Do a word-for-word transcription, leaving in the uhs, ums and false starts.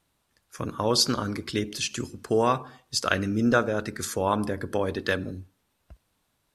Von außen angeklebtes Styropor ist eine minderwertige Form der Gebäudedämmung.